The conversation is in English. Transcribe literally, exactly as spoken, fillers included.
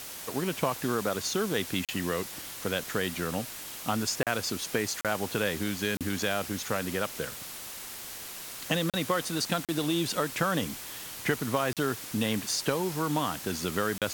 But we're going to talk to her about a survey piece she wrote for that trade journal on the status of space travel today. Who's in, who's out, who's trying to get up there. And in many parts of this country, the leaves are turning. TripAdvisor named Stowe, Vermont as the very best